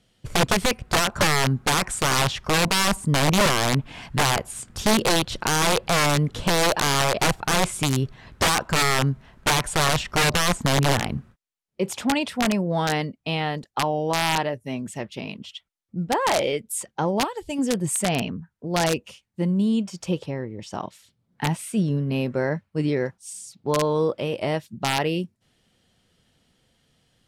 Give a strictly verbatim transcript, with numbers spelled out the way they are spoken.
thinkific.com backslash girlboss99. That's T-H-I-N-K-I-F-I-C dot com backslash girlboss99. It's twenty twenty-one and a lot of things have changed, but a lot of things are the same, like the need to take care of yourself. I see you, neighbor, with your swole A F body.